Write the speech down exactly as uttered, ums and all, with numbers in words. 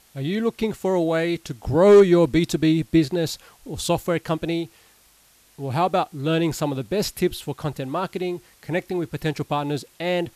Are you looking for a way to grow your B two B business or software company? Well, how about learning some of the best tips for content marketing, connecting with potential partners, and